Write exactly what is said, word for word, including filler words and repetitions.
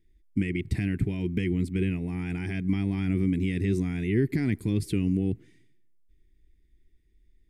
maybe ten or twelve big ones, but in a line. I had my line of them, and he had his line. You're kind of close to him. Well,